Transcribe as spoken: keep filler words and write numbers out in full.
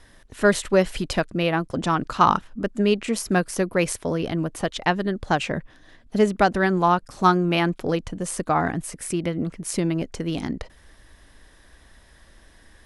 The first whiff he took made Uncle John cough, but the Major smoked so gracefully and with such evident pleasure that his brother-in-law clung manfully to the cigar and succeeded in consuming it to the end.